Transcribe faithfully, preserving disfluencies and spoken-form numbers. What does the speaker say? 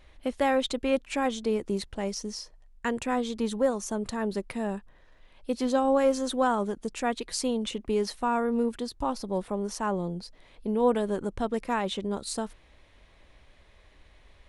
If there is to be a tragedy at these places, and tragedies will sometimes occur, it is always as well that the tragic scene should be as far removed as possible from the salons, in order that the public eye should not suffer.